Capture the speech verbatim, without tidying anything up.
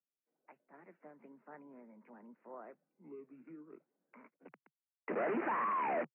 I thought of something funnier than twenty-four. Let me hear it. twenty-five.